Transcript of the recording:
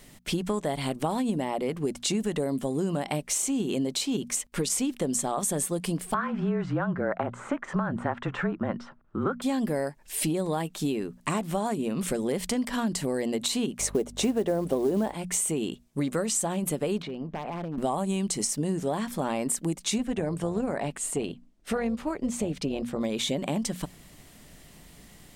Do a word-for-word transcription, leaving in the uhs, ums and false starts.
People that had volume added with Juvederm Voluma X C in the cheeks perceived themselves as looking five years younger at six months after treatment. Look younger, feel like you. Add volume for lift and contour in the cheeks with Juvederm Voluma X C. Reverse signs of aging by adding volume to smooth laugh lines with Juvederm Volure X C. For important safety information and to